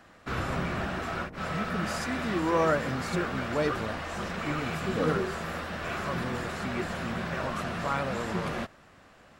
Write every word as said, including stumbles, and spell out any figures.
You can see the aurora in certain wavelengths, even through the Earth. Some will see it through the ultraviolet aurora.